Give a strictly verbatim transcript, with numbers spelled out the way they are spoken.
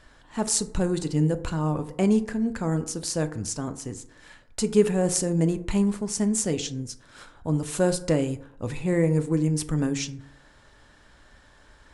have supposed it in the power of any concurrence of circumstances to give her so many painful sensations on the first day of hearing of William's promotion.